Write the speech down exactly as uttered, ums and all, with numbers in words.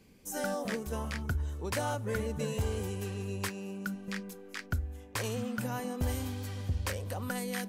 Uda, uda baby. Ain't kaya me, ain't kaya